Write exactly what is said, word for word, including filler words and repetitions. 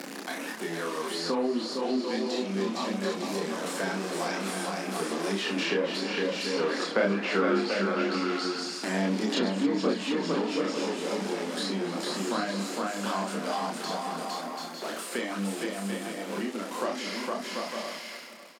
They are so, so intimate and a family life, the relationships, their expenditures, and it just feels like you're seeing a friend, friend, confidant, like family, family, or even a crush, crush, crush.